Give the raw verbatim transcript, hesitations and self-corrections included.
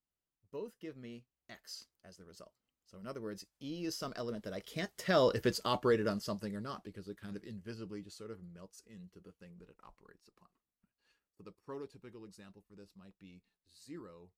both give me x as the result. So in other words, E is some element that I can't tell if it's operated on something or not, because it kind of invisibly just sort of melts into the thing that it operates upon. So the prototypical example for this might be zero